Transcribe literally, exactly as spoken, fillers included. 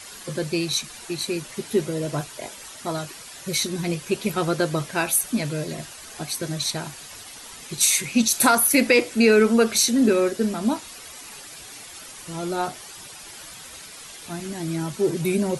O da değişik bir şey, kötü böyle bak de falan. Taşın hani teki havada bakarsın ya böyle baştan aşağı. Hiç hiç tasvip etmiyorum, bakışını gördüm ama. Valla aynen ya, bu düğün